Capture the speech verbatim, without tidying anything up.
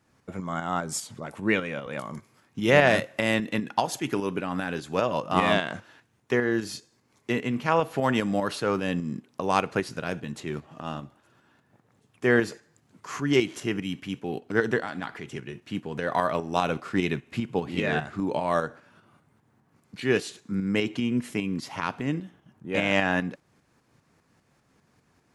opened my eyes like really early on. Yeah, yeah. and and I'll speak a little bit on that as well. Um, yeah, there's in, in California more so than a lot of places that I've been to. Um, there's creativity people. There, there are not creativity people. There are a lot of creative people here yeah. who are just making things happen. Yeah. And